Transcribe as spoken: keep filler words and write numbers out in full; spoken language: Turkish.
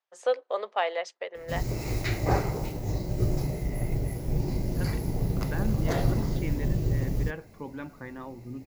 Nasıl? Onu paylaş benimle. Tabii ben yani bu şeylerin e, birer problem kaynağı olduğunu